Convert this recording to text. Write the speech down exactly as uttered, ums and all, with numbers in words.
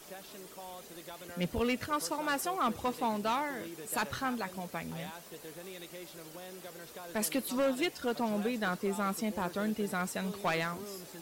Mais pour les transformations en profondeur, ça prend de l'accompagnement. Parce que tu vas vite retomber dans tes anciens patterns, tes anciennes croyances.